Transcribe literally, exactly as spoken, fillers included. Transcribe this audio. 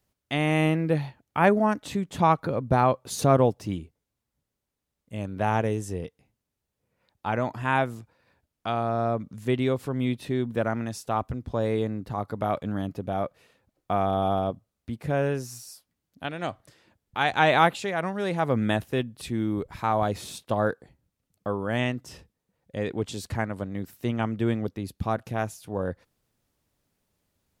And I want to talk about subtlety. And that is it. I don't have a video from YouTube that I'm going to stop and play and talk about and rant about. Uh, because, I don't know. I, I actually, I don't really have a method to how I start a rant, which is kind of a new thing I'm doing with these podcasts where